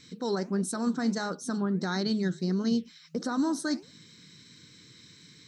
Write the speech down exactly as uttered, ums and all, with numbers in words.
people, like when someone finds out someone died in your family, it's almost like